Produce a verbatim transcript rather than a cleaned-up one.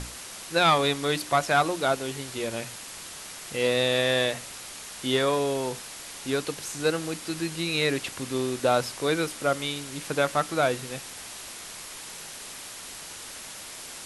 Não, o meu espaço é alugado hoje em dia, né? É. E eu. E eu tô precisando muito do dinheiro, tipo, do, das coisas pra mim ir fazer a faculdade, né?